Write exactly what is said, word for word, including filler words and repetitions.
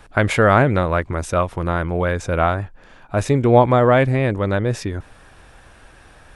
I'm sure I am not like myself when I am away, said I. I seem to want my right hand when I miss you.